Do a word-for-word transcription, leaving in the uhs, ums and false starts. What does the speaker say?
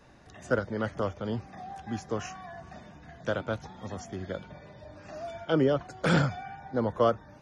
szeretné megtartani biztos terepet, azaz téged. Emiatt nem akar